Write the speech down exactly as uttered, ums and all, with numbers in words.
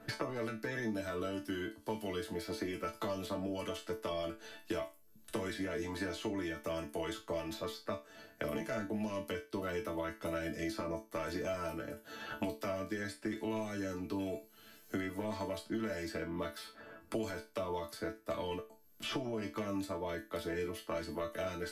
Historiallinen perinnehän löytyy populismissa siitä, että kansa muodostetaan ja toisia ihmisiä suljetaan pois kansasta. Ja on ikään kuin maanpettureita, vaikka näin ei sanottaisi ääneen. Mutta tämä on tietysti laajentunut hyvin vahvasti yleisemmäksi puhetavaksi, että on suuri kansa, vaikka se edustaisi vaikka äänestä